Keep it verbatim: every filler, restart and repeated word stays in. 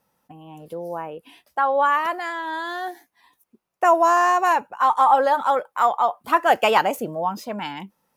ยังไงด้วยแต่ว่านะแต่ว่าแบบเอาเอาเอาเรื่องเอาเอาเอาถ้าเกิดแกอยากได้สีม่วงใช่ไหม